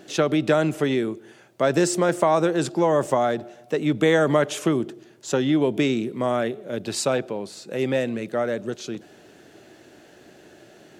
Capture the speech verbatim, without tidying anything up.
shall be done for you. By this my Father is glorified, that you bear much fruit, so you will be my uh, disciples. Amen. May God add richly.